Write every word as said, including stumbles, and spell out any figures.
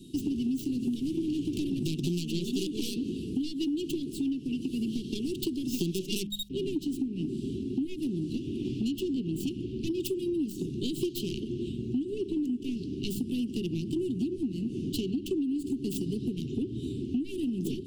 Demisiile din manierele pe care le face nu avem nicio acțiune politică din partea lor, ci doar de în acest moment. Nu avem încă nicio demisie a niciunui ministru. Oficial, nu voi comenta asupra interventelor din moment ce niciun ministru P S D până acum nu a renunțat